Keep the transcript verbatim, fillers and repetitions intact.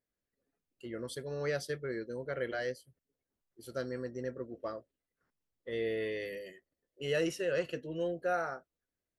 que yo no sé cómo voy a hacer, pero yo tengo que arreglar eso. Eso también me tiene preocupado. Eh, y ella dice, es que tú nunca,